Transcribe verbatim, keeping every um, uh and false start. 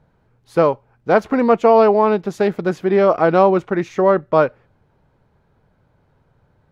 So that's pretty much all I wanted to say for this video. I know it was pretty short, but